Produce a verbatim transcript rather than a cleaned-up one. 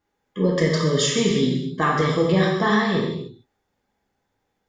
doit être suivi par des regards pareils.